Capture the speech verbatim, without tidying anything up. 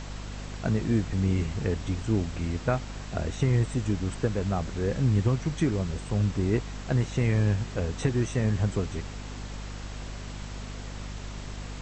아니 우피미 디조기다 신윤 시주도 스템베 나브레 니동 죽지로는 송데 아니 신윤 체류 신윤 한조지